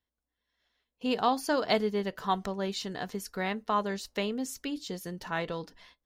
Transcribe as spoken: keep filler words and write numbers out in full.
He also edited a compilation of his grandfather's famous speeches entitled